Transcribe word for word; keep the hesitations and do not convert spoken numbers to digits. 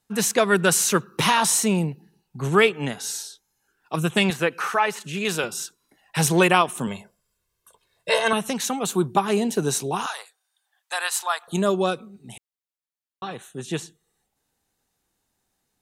discovered the surpassing greatness of the things that Christ Jesus has laid out for me. And I think some of us, we buy into this lie that it's like, you know what? Life is just